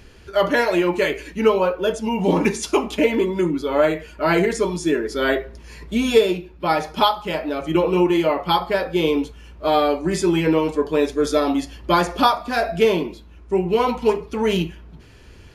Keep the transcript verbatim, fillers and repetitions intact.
Apparently, okay. You know what? Let's move on to some gaming news, all right? All right, here's something serious, all right? E A buys PopCap. Now, if you don't know who they are, PopCap Games, uh, recently are known for Plants versus. Zombies, buys PopCap Games for one point three